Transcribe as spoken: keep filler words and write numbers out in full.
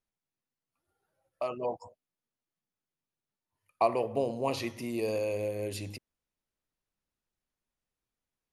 Alors alors bon, moi j'étais, heu, j'étais